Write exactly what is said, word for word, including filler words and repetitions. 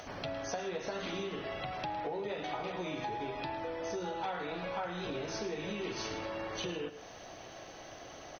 三月三十一日，国务院常务会议决定，自二零二一年四月一日起至